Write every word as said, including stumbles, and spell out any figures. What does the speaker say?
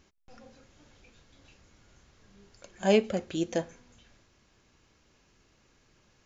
ай папито